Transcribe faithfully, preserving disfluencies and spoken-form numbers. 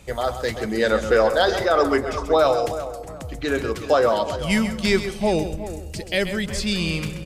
I think, in the N F L. Now you got to win twelve to get into the playoffs. You give hope to every team